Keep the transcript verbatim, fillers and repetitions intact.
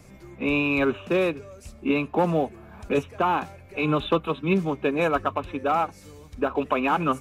en el ser y en cómo está en nosotros mismos tener la capacidad de acompañarnos